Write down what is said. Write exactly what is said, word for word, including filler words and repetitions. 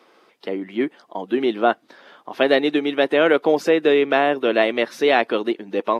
qui a eu lieu en deux mille vingt. En fin d'année deux mille vingt et un, le Conseil des maires de la M R C a accordé une dépense